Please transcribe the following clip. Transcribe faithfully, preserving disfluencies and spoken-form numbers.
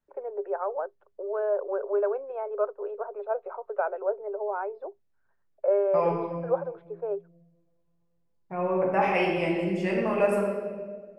ممكن اللي بيعوض و... و... ولو ان يعني برضو ايه الواحد مش عارف يحافظ على الوزن اللي هو عايزه، آه اه الجيم لوحده مش كفايه. هو ده حقيقي، يعني الجيم ولازم